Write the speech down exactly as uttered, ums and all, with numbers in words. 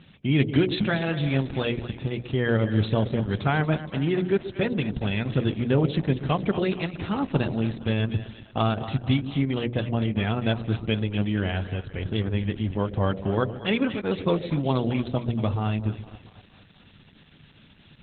You need a good strategy in place to take care of yourself in retirement, and you need a good spending plan so that you know what you can comfortably and confidently spend uh, to decumulate that money down, and that's the spending of your assets, basically everything that you've worked hard for. And even for those folks who want to leave something behind,